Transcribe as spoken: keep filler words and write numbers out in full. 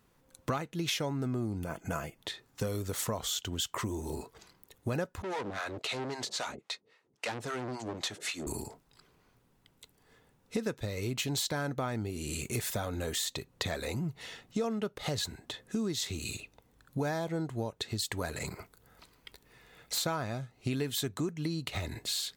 Brightly shone the moon that night, though the frost was cruel, when a poor man came in sight, gathering winter fuel. Hither, page, and stand by me, if thou know'st it telling, yonder peasant, who is he? Where and what his dwelling? Sire, he lives a good league hence,